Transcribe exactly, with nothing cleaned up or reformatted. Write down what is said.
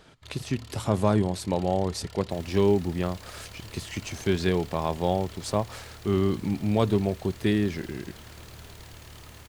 Qu'est-ce que tu travailles en ce moment? C'est quoi ton job? Ou bien qu'est-ce que tu faisais auparavant? Tout ça. Euh, m- moi, de mon côté, je,